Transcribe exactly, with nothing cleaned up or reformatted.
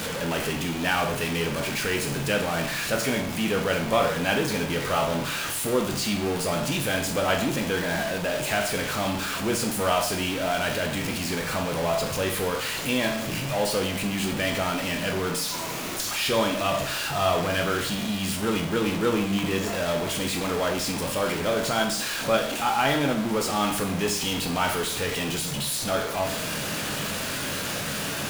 and like they do now that they made a bunch of trades at the deadline, that's going to be their bread and butter, and that is going to be a problem for the T-Wolves on defense. But I do think they're going to that Cat's going to come with some ferocity, uh, and I, I do think he's going to come with a lot to play for. And also, you can usually bank on Ant Edwards showing up uh, whenever he, he's really, really, really needed, uh, which makes you wonder why he seems lethargic at other times. But I, I am going to move us on from this game to my first pick and just, just start off.